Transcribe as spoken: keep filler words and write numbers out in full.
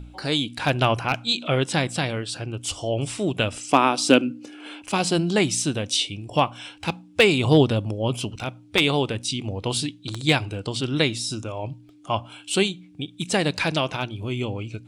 可以看到它一而再再而三的重复的发生发生类似的情况，它背后的模组，它背后的基模都是一样的，都是类似的哦。好，所以你一再的看到它，你会有一个